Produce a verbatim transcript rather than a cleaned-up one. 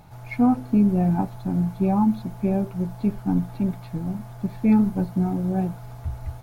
Shortly thereafter, the arms appeared with different tinctures; the field was now red.